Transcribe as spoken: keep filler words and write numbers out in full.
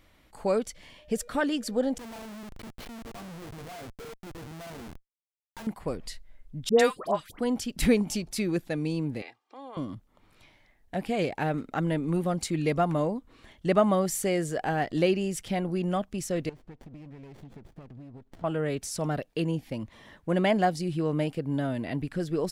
Quote, his colleagues wouldn't allow him to continue on his life if he was married. Unquote. Joke of twenty twenty-two with the meme there. Hmm. Okay, um, I'm going to move on to Leba Mo. Leba Mo says, uh, ladies, can we not be so desperate to be in relationships that we would tolerate somewhat anything? When a man loves you, he will make it known. And because we also